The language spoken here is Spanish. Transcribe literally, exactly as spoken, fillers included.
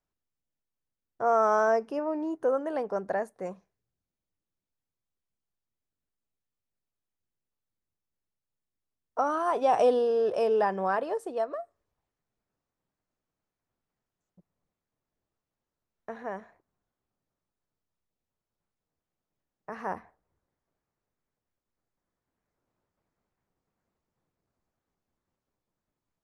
Ah, qué bonito. ¿Dónde la encontraste? Ah, ya, el, el anuario se llama. Ajá, ajá.